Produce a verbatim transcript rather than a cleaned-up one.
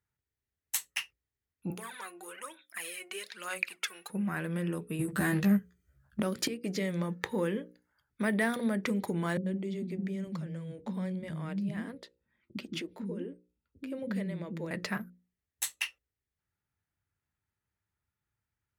Bung magulu aye dit loyo ki tung kumalo me lobo Uganda dok tye ki jami mapol ma dano ma tung kumalo ducu gibino ka nongo kony me ot yat ki cukul ki mukene mapol ata.